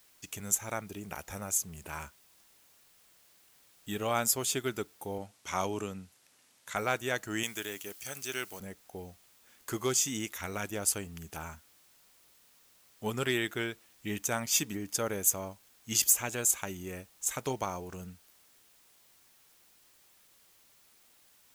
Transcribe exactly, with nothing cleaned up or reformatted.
지키는 사람들이 나타났습니다. 이러한 소식을 듣고 바울은 갈라디아 교인들에게 편지를 보냈고 그것이 이 갈라디아서입니다. 오늘 읽을 일 장 십일 절에서 이십사 절 사이에 사도 바울은